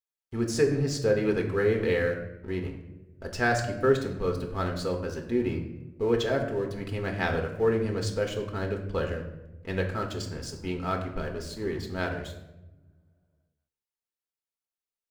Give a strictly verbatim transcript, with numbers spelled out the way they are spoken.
He would sit in his study with a grave air, reading, a task he first imposed upon himself as a duty, but which afterwards became a habit, affording him a special kind of pleasure, and a consciousness of being occupied with serious matters.